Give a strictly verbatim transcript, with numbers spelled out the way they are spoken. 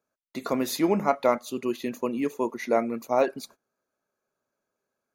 Die Kommission hat dazu durch den von ihr vorgeschlagenen Verhaltenskodex